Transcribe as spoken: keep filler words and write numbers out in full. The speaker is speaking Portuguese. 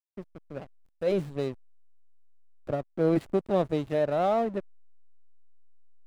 se eu tiver seis vezes. Pra, eu escuto uma vez geral e depois